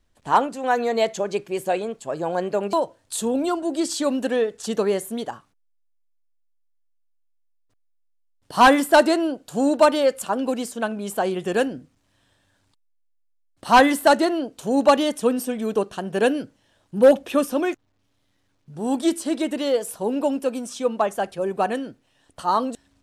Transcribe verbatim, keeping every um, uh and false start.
당 중앙위원회 조직비서인 조형원 동도 중요 무기 시험들을 지도했습니다. 발사된 두 발의 장거리 순항 미사일들은 발사된 두 발의 전술 유도탄들은 목표섬을 무기 체계들의 성공적인 시험 발사 결과는 당